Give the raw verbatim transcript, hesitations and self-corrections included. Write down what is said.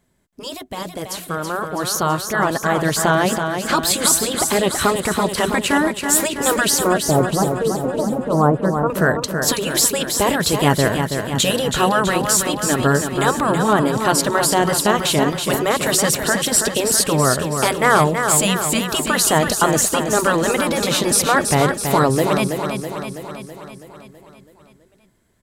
Need a bed that's firmer or softer on either side? Helps you sleep at a comfortable temperature? Sleep Number Smart Beds for comfort, so you sleep better together. J D Power ranks Sleep Number number one in customer satisfaction with mattresses purchased in-store. And now, save fifty percent on the Sleep Number limited edition smart bed for a limited